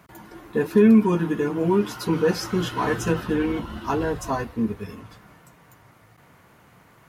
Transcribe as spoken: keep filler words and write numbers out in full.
Der Film wurde wiederholt zum besten Schweizer Film aller Zeiten gewählt.